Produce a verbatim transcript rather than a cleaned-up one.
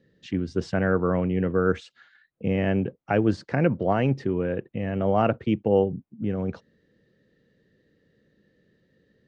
She was the center of her own universe. And I was kind of blind to it. And a lot of people, you know, including